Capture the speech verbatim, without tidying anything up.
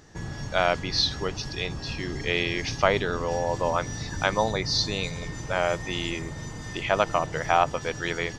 uh, be switched into a fighter role. Although I'm I'm only seeing uh, the the helicopter half of it really.